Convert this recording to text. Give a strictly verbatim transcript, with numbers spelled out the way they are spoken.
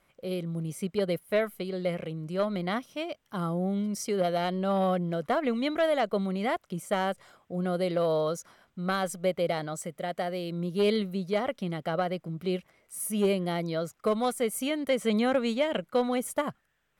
El municipio de Fairfield le rindió homenaje a un ciudadano notable, un miembro de la comunidad, quizás uno de los más veteranos. Se trata de Miguel Villar, quien acaba de cumplir cien años. ¿Cómo se siente, señor Villar? ¿Cómo está?